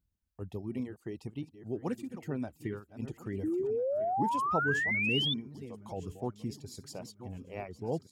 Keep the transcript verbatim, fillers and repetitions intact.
are diluting your creativity? Well, what if you could turn that fear into creative fuel? We've just published an amazing new book called The Four Keys to Success in an A I World.